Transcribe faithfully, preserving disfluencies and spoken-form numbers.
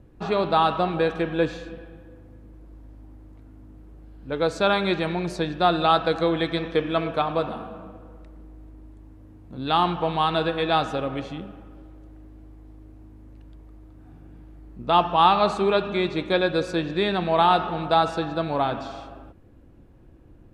شو د آدم به قبلش لکه څنګه چې موږ سجده الله ته کوو لیکن قبلم کعبه ده لام په معنا د اله سره بشي دا پاغه صورت کې چې کله د سجدې نه مراد عمدا سجده مراد شي